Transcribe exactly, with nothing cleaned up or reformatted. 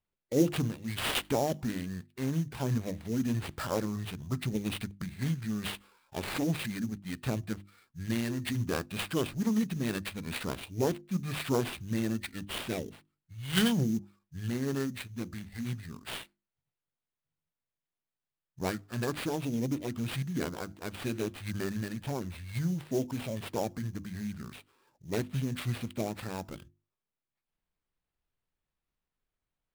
ultimately stopping any kind of avoidance patterns and ritualistic behaviors associated with the attempt of managing that distress. We don't need to manage the distress. Let the distress manage itself. You manage the behaviors. Right? And that sounds a little bit like O C D. I've, I've said that to you many, many times. You focus on stopping the behaviors. Let the intrusive thoughts happen.